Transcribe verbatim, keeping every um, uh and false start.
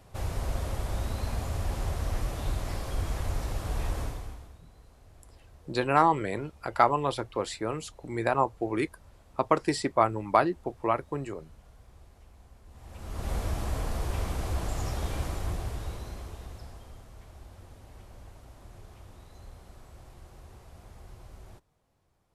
Generalment acaben les actuacions convidant al públic a participar en un ball popular conjunt.